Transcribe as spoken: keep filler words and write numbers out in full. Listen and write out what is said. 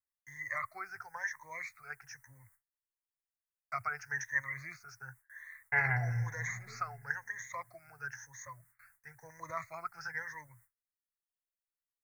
E a coisa que eu mais gosto é que, tipo, aparentemente Game Resistance, né? Tem como mudar de função, mas não tem só como mudar de função. Tem como mudar a forma que você ganha o jogo.